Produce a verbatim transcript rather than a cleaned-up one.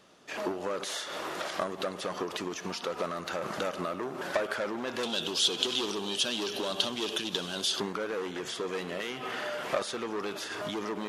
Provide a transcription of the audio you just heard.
ուղղված անվտանգության խորհրդի ոչ մշտական անդամ դառնալու պայքարում է դեմ է դուրս եկել Եվրոմիության երկու անդամ երկրի դեմ, հենց Հունգարիայի եւ Սլովենիայի, ասելով, որ այդ Եվրոմիության